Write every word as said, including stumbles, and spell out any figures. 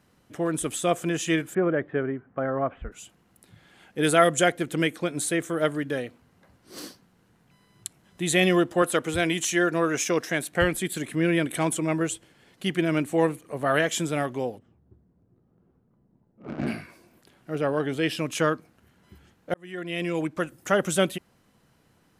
Importance of self-initiated field activity by our officers. It is our objective to make Clinton safer every day. These annual reports are presented each year in order to show transparency to the community and the council members, keeping them informed of our actions and our goals. There's our organizational chart. Every year in the annual, we try to present to you